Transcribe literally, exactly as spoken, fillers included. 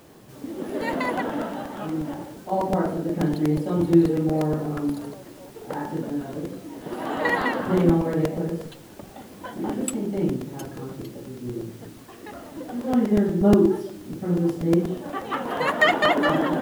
in all parts of the country. Some zoos are more um, active than others, depending on where they put us. It's an interesting thing to have concerts at the zoo. Sometimes there's moats in front of the stage.